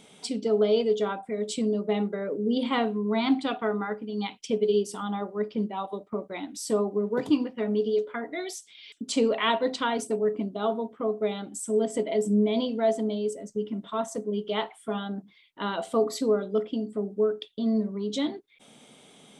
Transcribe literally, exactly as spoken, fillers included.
to delay the job fair to November, we have ramped up our marketing activities on our Work in Belleville program. So we're working with our media partners to advertise the Work in Belleville program, solicit as many resumes as we can possibly get from uh, folks who are looking for work in the region.